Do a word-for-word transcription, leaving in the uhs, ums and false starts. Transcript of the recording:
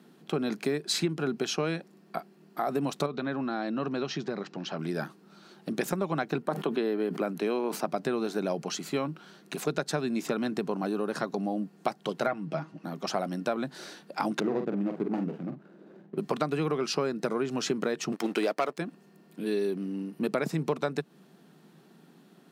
en el que siempre el P S O E ha, ha demostrado tener una enorme dosis de responsabilidad. Empezando con aquel pacto que planteó Zapatero desde la oposición, que fue tachado inicialmente por Mayor Oreja como un pacto trampa, una cosa lamentable, aunque luego terminó firmándose, ¿no? Por tanto, yo creo que el P S O E en terrorismo siempre ha hecho un punto y aparte. Eh, me parece importante